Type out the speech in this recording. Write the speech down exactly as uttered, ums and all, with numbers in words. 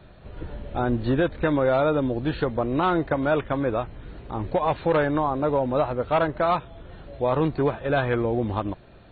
aan jidadka magaalada Muqdisho banaanka meel kamid ah aan ku afurayno annagoo madaxda qaranka ah waa runtii wax Ilaahay loogu mahadnaqo